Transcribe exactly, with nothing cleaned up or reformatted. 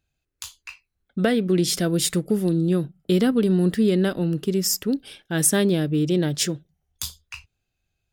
Bayibuli kitabo kitukuvu nnyo era buli muntu yenna omukirisitu asaanye abeere nakyo.